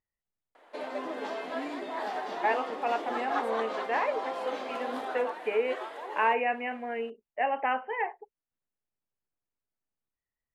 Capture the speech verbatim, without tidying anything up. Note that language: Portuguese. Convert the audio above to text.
Aí ela foi falar com a minha mãe, disse, ai, a sua filha não sei o quê. Aí a minha mãe, ela tava certa.